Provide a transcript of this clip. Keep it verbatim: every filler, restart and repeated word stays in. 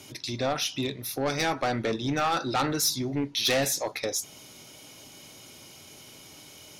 Mitglieder spielten vorher beim Berliner Landesjugend-Jazz-Orchester.